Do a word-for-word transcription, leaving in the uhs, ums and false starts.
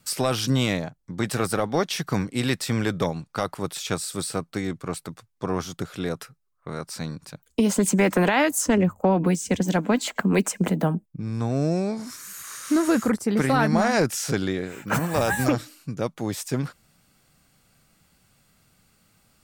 сложнее быть разработчиком или тимлидом? Как вот сейчас с высоты просто прожитых лет вы оцените? Если тебе это нравится, легко быть и разработчиком, и тимлидом. Ну... Ну, выкрутились, принимается ладно. ли? Ну, ладно, допустим.